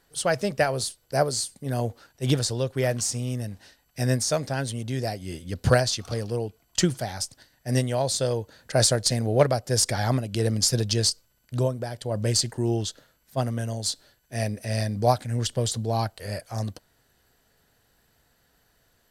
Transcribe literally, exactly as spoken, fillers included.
So I think that was, that was, you know, they give us a look we hadn't seen. And, and then sometimes when you do that, you, you press, you play a little too fast. And then you also try to start saying, well, what about this guy? I'm going to get him, instead of just going back to our basic rules, fundamentals, and, and blocking who we're supposed to block on the